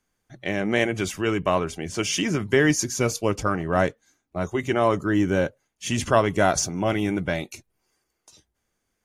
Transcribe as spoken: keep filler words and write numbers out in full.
And man, it just really bothers me. So she's a very successful attorney, right? Like we can all agree that she's probably got some money in the bank.